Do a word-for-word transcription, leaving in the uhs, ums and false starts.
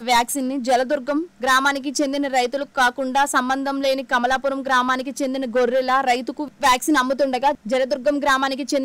vaccine ని జలదుర్గం గ్రామానికి చెందిన రైతులకు కాకుండా సంబంధం లేని కమలాపురం గ్రామానికి చెందిన గొర్రెల రైతుకు వ్యాక్సిన్ అమ్ముతుండగా జలదుర్గం గ్రామానికి చెందిన